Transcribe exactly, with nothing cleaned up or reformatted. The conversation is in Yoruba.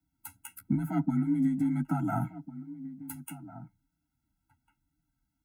mẹ́fà pẹ̀lú méje jẹ́ mẹ́tàlá.